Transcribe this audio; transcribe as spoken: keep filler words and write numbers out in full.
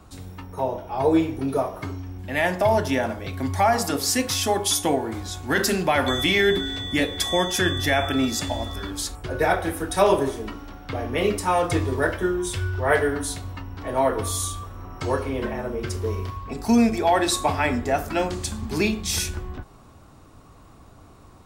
called Aoi Bungaku, an anthology anime comprised of six short stories written by revered yet tortured Japanese authors, adapted for television by many talented directors, writers, and artists working in anime today, including the artists behind Death Note, Bleach,